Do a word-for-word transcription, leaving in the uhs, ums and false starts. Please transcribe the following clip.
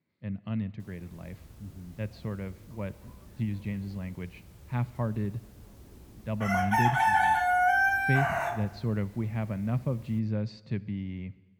an unintegrated life. Mm-hmm. That's sort of what, to use James's language, half-hearted, double-minded faith. That sort of we have enough of Jesus to be